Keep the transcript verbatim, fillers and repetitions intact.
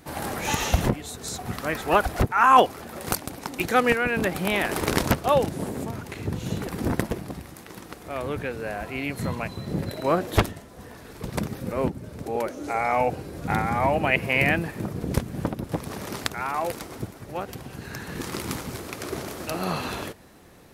Jesus Christ, what? Ow! He got me right in the hand. Oh, fuck. Shit. Oh, look at that. Eating from my... What? Oh, boy. Ow. Ow, my hand. Ow. What? Ugh.